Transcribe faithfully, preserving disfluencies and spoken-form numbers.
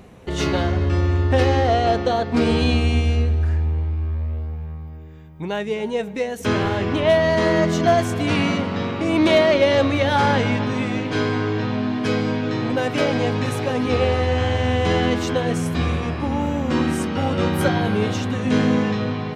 Этот миг, мгновение в бесконечности, имеем я и ты. Мгновение в бесконечности, пусть сбудутся мечты.